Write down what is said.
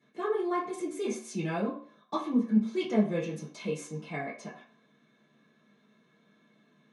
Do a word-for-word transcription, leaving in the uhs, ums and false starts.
Family likeness exists, you know, often with complete divergence of taste and character.